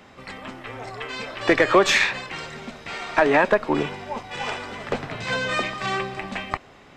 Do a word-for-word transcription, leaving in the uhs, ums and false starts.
Ты как хочешь, а я атакую.